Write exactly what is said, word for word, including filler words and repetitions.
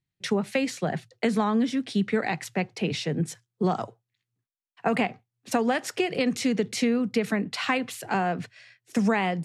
to a facelift as long as you keep your expectations low. Okay, so let's get into the two different types of threads